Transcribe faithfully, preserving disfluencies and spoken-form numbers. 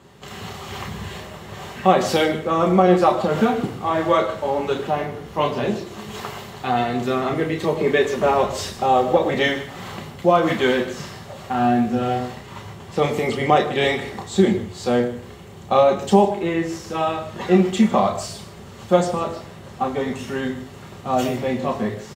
Hi, so uh, my name is Alp Toker. I work on the Clang front end, and uh, I'm going to be talking a bit about uh, what we do, why we do it, and uh, some of the things we might be doing soon. So uh, the talk is uh, in two parts. The first part, I'm going through uh, these main topics.